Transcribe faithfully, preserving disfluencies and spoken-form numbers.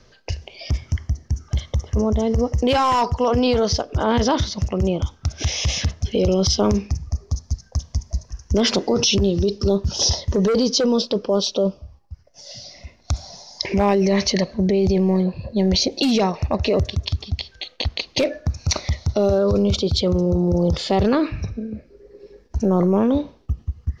Model dua. Ya, Cloniro. A, zašto sam klonirao? Failao sam. Nešto kući nije bitno. Pobedit ćemo sto posto. Valjda će da pobedimo. Ja mislim. I ja. Ok, ok, ok, ok, ok. Uništit ćemo mu Inferna. Normalno.